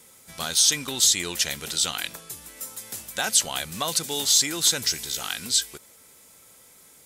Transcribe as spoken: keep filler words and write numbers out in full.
by a single seal chamber design. That's why multiple seal sentry designs with